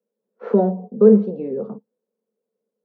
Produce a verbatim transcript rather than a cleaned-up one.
font bonne figure.